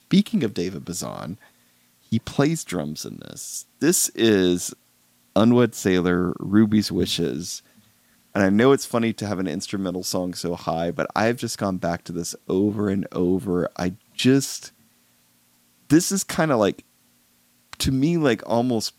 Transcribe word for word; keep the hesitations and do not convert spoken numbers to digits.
speaking of David Bazan, he plays drums in this. This is Unwed Sailor, Ruby's Wishes. And I know it's funny to have an instrumental song so high, but I've just gone back to this over and over. I just, this is kind of like, to me, like almost